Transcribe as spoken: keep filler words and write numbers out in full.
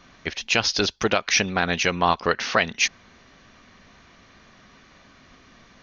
just as production manager Margaret French